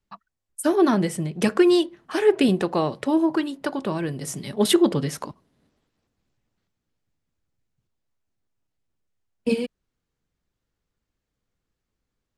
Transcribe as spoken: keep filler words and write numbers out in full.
あ、そうなんですね。逆に、ハルピンとか東北に行ったことあるんですね。お仕事ですか？えー